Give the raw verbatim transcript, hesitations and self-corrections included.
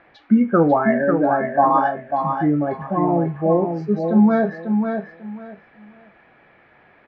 speaker wire that I bought to do my twelve volt system with.